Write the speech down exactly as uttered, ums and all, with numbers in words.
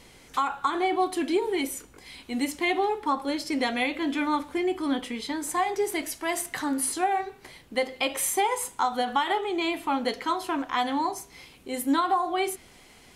are unable to do this. In this paper published in the American Journal of Clinical Nutrition, scientists expressed concern that excess of the vitamin A form that comes from animals is not always